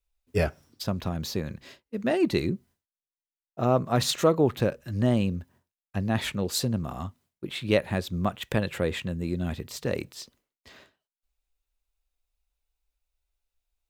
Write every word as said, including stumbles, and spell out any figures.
Yeah. sometime soon. It may do. Um, I struggle to name a national cinema which yet has much penetration in the United States.